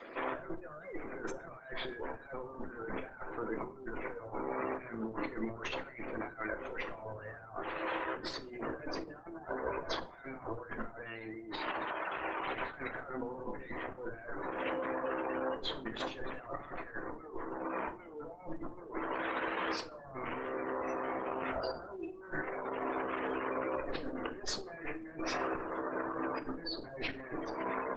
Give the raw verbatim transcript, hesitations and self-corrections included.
Actually, a little bit of a gap for the glute to fill, and we'll get more strength and have it pushed all the way out. You see, that's, that's why I'm not worried about any of these. I kind of cut them a little bit for that. This one just checked out here. So, um, this measurement, this measurement.